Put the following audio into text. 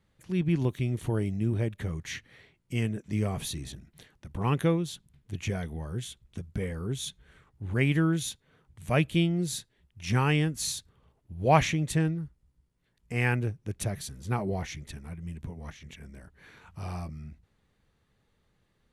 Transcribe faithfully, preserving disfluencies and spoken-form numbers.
be looking for a new head coach in the offseason. The Broncos, the Jaguars, the Bears, Raiders, Vikings, Giants, Washington, and the Texans. Not Washington. I didn't mean to put Washington in there. Um,